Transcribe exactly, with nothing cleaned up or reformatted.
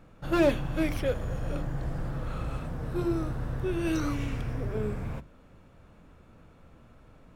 I, I can't.